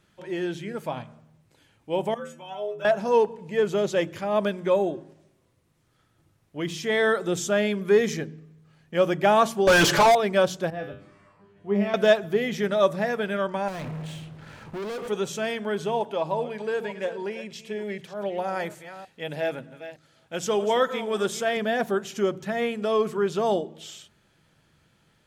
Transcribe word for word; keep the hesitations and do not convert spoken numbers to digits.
is unifying? Well, first of all, that hope gives us a common goal. We share the same vision. You know, the gospel is calling us to heaven. We have that vision of heaven in our minds. We look for the same result, a holy living that leads to eternal life in heaven. And so working with the same efforts to obtain those results